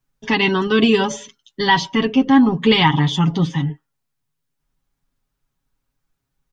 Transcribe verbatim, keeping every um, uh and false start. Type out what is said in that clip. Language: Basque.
Gatazkaren ondorioz, lasterketa nuklearra sortu zen.